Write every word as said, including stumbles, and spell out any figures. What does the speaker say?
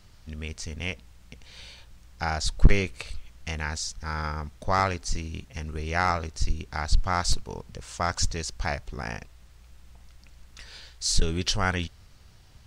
animating it as quick and as um, quality and reality as possible, the fastest pipeline. So we're trying to